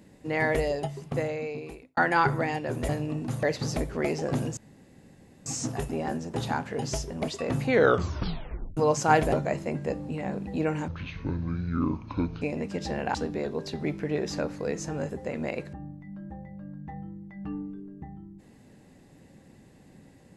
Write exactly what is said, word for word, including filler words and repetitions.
narrative. They are not random and very specific reasons at the ends of the chapters in which they appear. A little side book, I think that, you know, you don't have to spend a year cooking in the kitchen and actually be able to reproduce, hopefully, some of it that they make.